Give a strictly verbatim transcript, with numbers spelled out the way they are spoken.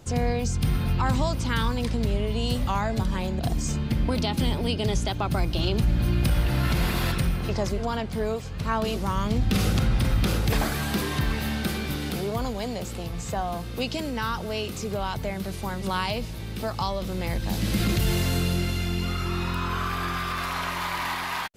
Our whole town and community are behind us. We're definitely going to step up our game because we want to prove how we wrong. We want to win this thing, so we cannot wait to go out there and perform live for all of America.